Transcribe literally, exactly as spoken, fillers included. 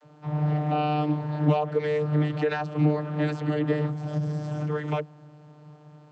Um, welcome in. You can ask for more, and it's a great day. Very much.